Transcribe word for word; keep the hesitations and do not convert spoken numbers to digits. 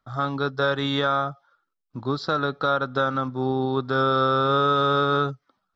ਹੰਗ ਦਰਿਆ ਗੁਸਲ ਕਰਦਨ ਬੂਦ।